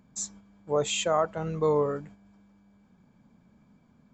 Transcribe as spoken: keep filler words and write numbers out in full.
was shot on board.